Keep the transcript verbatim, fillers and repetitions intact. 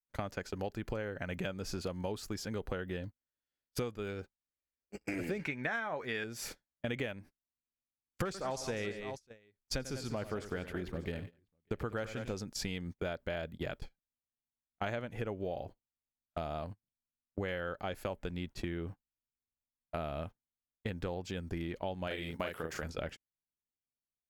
context of multiplayer. And again, this is a mostly single player game. So the, the thinking now is, and again, first, first I'll, say, I'll say, since this is my first Gran Turismo game, the progression doesn't seem that bad yet. I haven't hit a wall uh, where I felt the need to uh, indulge in the almighty microtransaction.